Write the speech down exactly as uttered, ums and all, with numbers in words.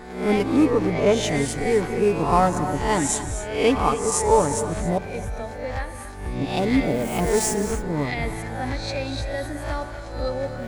When the group of adventurers peer through the bars of the fence, they hawk the scores with more than any they had ever seen before. As climate change doesn't stop, we will